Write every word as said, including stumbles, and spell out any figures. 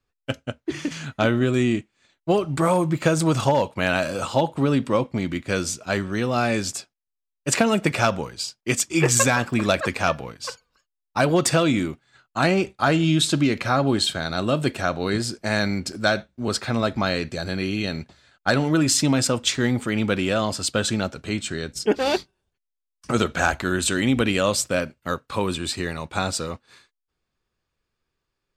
I really, well, bro, because with Hulk, man, I, Hulk really broke me because I realized it's kind of like the Cowboys. It's exactly like the Cowboys. I will tell you, I I used to be a Cowboys fan. I love the Cowboys, and that was kind of like my identity. And I don't really see myself cheering for anybody else, especially not the Patriots or the Packers or anybody else that are posers here in El Paso.